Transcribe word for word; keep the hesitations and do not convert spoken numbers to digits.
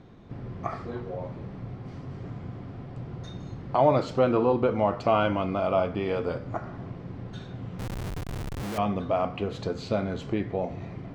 Sleepwalking. I want to spend a little bit more time on that idea that John the Baptist had sent his people